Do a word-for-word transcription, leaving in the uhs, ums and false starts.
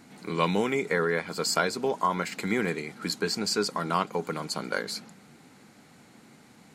Lamoni area has a sizable Amish community whose businesses are not open on Sundays.